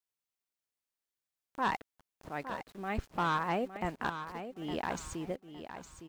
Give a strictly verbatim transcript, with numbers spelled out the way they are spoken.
five. So I go to my five, and up to B, I see that B, I see